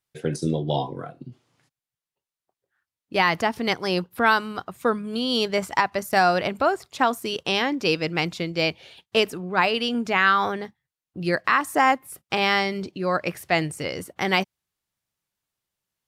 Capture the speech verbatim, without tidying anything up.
difference in the long run. Yeah, definitely. From, for me, this episode, and both Chelsea and David mentioned it, it's writing down your assets and your expenses. And I